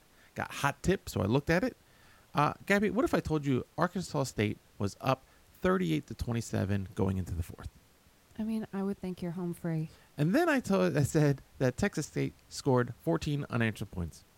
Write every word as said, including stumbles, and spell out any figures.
Got hot tip, so I looked at it. Uh, Gabby, what if I told you Arkansas State was up thirty-eight to twenty-seven going into the fourth? I mean, I would think you're home free. And then I told, I said that Texas State scored fourteen unanswered points.